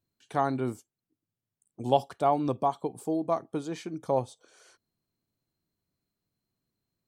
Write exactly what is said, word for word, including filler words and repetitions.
kind of lock down the backup fullback position, because